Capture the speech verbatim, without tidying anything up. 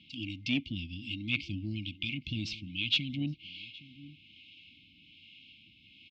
on a deep level and make the world a better place for my children